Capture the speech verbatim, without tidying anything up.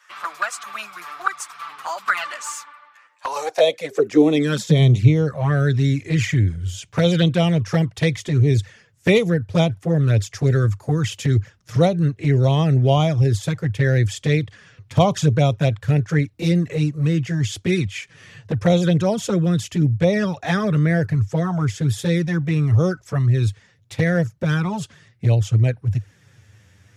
For West Wing Reports, Paul Brandis. Hello, thank you for joining us, and here are the issues. President Donald Trump takes to his favorite platform, that's Twitter, of course, to threaten Iran while his Secretary of State talks about that country in a major speech. The president also wants to bail out American farmers who say they're being hurt from his tariff battles. He also met with the